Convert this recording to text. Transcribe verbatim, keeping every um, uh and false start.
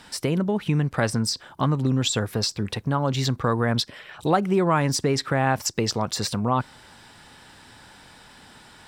sustainable human presence on the lunar surface through technologies and programs like the Orion spacecraft, Space Launch System rocket,